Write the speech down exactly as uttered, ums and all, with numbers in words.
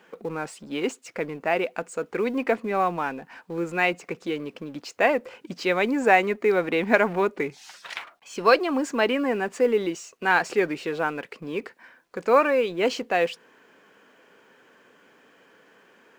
У нас есть комментарии от сотрудников Меломана. Вы знаете, какие они книги читают и чем они заняты во время работы. Сегодня мы с Мариной нацелились на следующий жанр книг, которые, я считаю, что